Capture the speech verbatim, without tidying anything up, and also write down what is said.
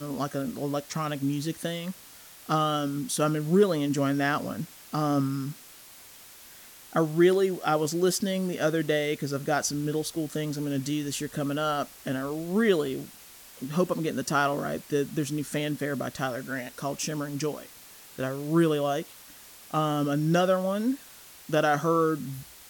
like an electronic music thing. Um, so I'm really enjoying that one. Um, I really, I was listening the other day because I've got some middle school things I'm going to do this year coming up, and I really hope I'm getting the title right. The, there's a new fanfare by Tyler Grant called Shimmering Joy that I really like. Um, another one that I heard